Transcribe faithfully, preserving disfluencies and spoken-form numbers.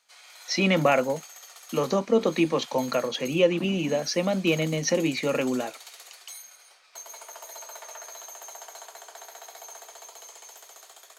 Sin embargo, los dos prototipos con carrocería dividida se mantienen en servicio regular.